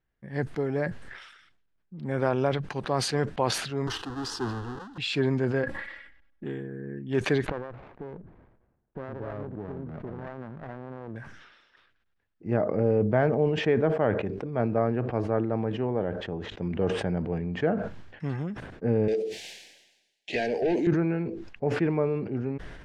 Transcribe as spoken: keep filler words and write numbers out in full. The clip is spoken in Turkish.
Hep böyle ne derler potansiyel hep bastırıyormuş gibi hissediyorum. İş yerinde de e, yeteri kadar işte değer Var bu vermediklerini arada. düşünüyorum. Aynen, aynen öyle. Ya e, ben onu şeyde fark ettim. Ben daha önce pazarlamacı olarak çalıştım dört sene boyunca. Hı hı. E, Yani o ürünün, o firmanın ürün